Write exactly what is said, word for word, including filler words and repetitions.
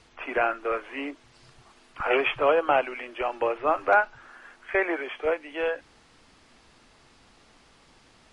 تیراندازی، رشته‌های معلولین جانبازان و خیلی رشته‌های دیگه